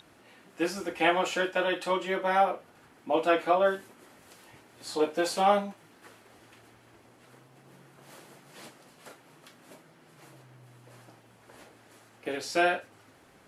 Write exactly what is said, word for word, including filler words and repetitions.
This is the camo shirt that I told you about, multicolored. Slip this on. Get it set.